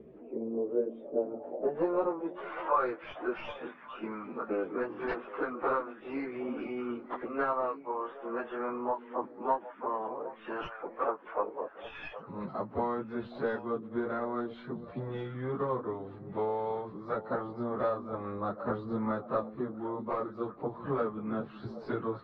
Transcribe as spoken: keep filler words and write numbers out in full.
Będziemy robić swoje przede wszystkim. Będziemy w tym prawdziwi i nadal po prostu będziemy mocno, mocno ciężko pracować. A powiedz jeszcze, jak odbierałeś opinię jurorów, bo za każdym razem, na każdym etapie były bardzo pochlebne. Wszyscy roz